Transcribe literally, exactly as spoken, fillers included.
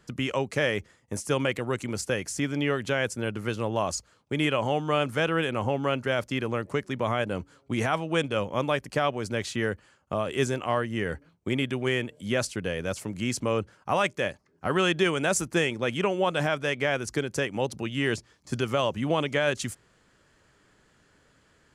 to be okay and still making rookie mistakes. See the New York Giants in their divisional loss. We need a home run veteran and a home run draftee to learn quickly behind them. We have a window. Unlike the Cowboys next year, uh, isn't our year. We need to win yesterday. That's from Geese Mode. I like that. I really do. And that's the thing. Like, you don't want to have that guy that's going to take multiple years to develop. You want a guy that you